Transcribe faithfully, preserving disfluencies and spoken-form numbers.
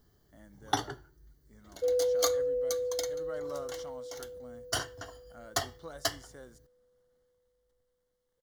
And, uh, you know, everybody, everybody loves Sean Strickland. Uh, Duplessis says